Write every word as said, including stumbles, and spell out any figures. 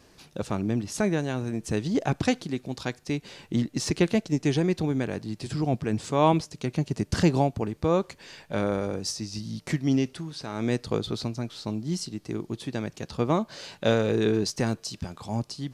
enfin même les cinq dernières années de sa vie, après qu'il ait contracté, il, c'est quelqu'un qui n'était jamais tombé malade, il était toujours en pleine forme, c'était quelqu'un qui était très grand pour l'époque, euh, il culminait tous à un mètre soixante-cinq soixante-dix, il était au-dessus d'un mètre quatre-vingts, euh, c'était un type, un grand type,